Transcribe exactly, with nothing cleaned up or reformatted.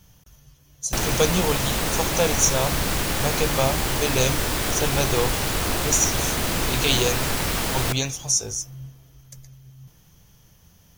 Cette compagnie relie Fortaleza, Macapá, Belém, Salvador, Recife et Cayenne en Guyane française.